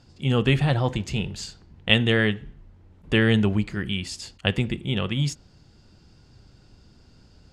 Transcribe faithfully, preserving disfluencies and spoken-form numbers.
you know, they've had healthy teams, and they're they're in the weaker East. I think that, you know, the East